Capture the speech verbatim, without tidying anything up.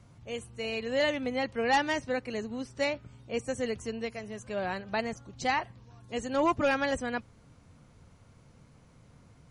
Este, les doy la bienvenida al programa, espero que les guste esta selección de canciones que van, van a escuchar. Este, no hubo programa la semana